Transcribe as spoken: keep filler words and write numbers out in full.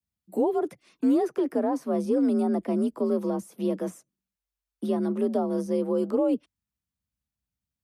Говард несколько раз возил меня на каникулы в Лас-Вегас. Я наблюдала за его игрой